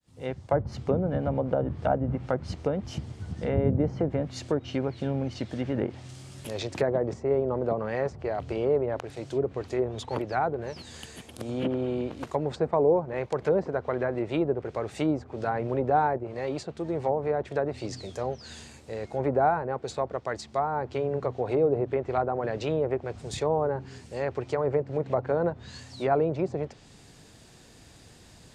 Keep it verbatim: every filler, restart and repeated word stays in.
é, participando, né, na modalidade de participante é, desse evento esportivo aqui no município de Videira. A gente quer agradecer em nome da UNOESC, a P M e a Prefeitura por ter nos convidado, né? E, e como você falou, né, a importância da qualidade de vida, do preparo físico, da imunidade, né, isso tudo envolve a atividade física. Então, é, convidar, né, o pessoal para participar, quem nunca correu, de repente ir lá dar uma olhadinha, ver como é que funciona, né, porque é um evento muito bacana. E além disso, a gente